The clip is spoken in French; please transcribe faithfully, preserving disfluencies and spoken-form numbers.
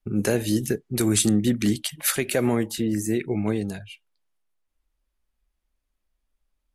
David, d'origine biblique, fréquemment utilisé au Moyen Âge.